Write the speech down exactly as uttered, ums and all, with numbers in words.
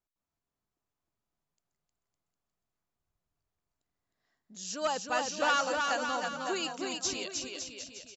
Джой, пожалуйста, но выключи.